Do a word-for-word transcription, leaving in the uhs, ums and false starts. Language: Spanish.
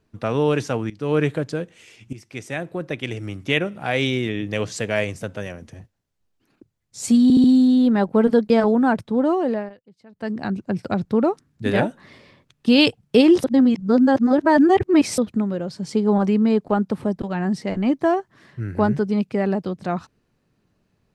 contadores, auditores, ¿cachai? Y que se dan cuenta que les mintieron, ahí el negocio se cae instantáneamente. Sí, me acuerdo que a uno, Arturo, el, Ar- el Shark Tank Ar- Ar- Arturo, ¿Ya, ¿ya? ya? Que él no me- no da- no va a darme esos números, así como dime cuánto fue tu ganancia neta, Ujú. cuánto tienes que darle a tu trabajador